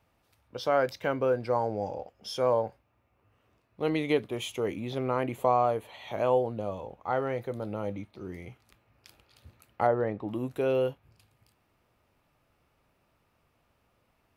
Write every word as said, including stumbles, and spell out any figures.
besides Kemba and John Wall. So, let me get this straight. He's a ninety-five? Hell no. I rank him a ninety-three. I rank Luka